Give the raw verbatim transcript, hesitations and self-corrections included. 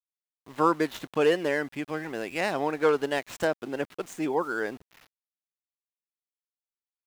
verbiage to put in there, and people are going to be like, yeah, I want to go to the next step, and then it puts the order in.